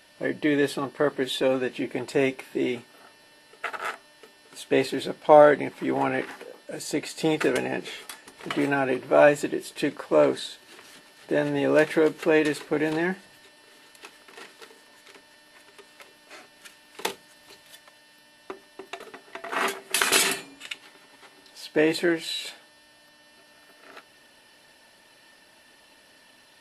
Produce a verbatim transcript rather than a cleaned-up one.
I do this on purpose so that you can take the spacers apart, and if you want it a sixteenth of an inch, I do not advise it, it's too close. Then the electrode plate is put in there. Spacers.